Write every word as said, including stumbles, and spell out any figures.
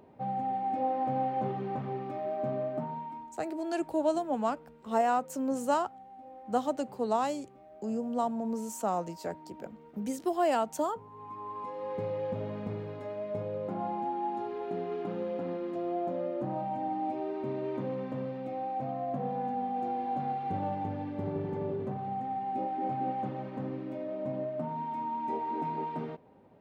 Sanki bunları kovalamamak hayatımıza daha da kolay uyumlanmamızı sağlayacak gibi. Biz bu hayata